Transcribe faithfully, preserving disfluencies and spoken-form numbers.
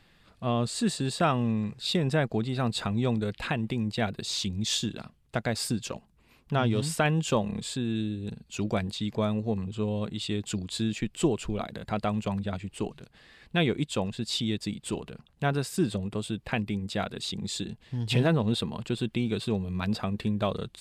呃，事实上，现在国际上常用的碳定价的形式啊，大概四种。那有三种是主管机关或我们说一些组织去做出来的，他当庄家去做的。那有一种是企业自己做的。那这四种都是碳定价的形式。前三种是什么？就是第一个是我们蛮常听到的